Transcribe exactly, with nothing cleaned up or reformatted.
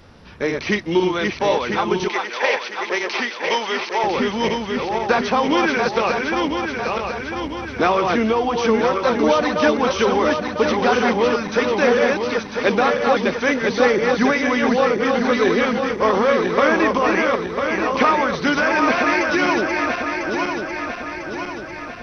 and keep moving forward. How much you can take and keep moving forward. That's how winning is done. Now, if you know what you're worth, then go out and get what you're worth. But you gotta be willing to take the hits and not point the finger and say you ain't where you want to be because of him or her or anybody. Cowards do that and they do.